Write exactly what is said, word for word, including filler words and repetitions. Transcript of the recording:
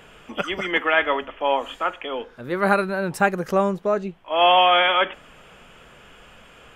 Ewan McGregor with the force. That's cool. Have you ever had an, an Attack of the Clones, Bodgy? Oh, I, I